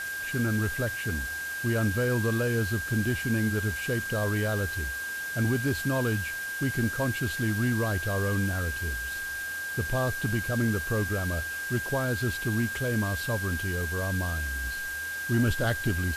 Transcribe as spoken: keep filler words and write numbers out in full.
and reflection, we unveil the layers of conditioning that have shaped our reality, and with this knowledge, we can consciously rewrite our own narratives. The path to becoming the programmer requires us to reclaim our sovereignty over our minds. We must actively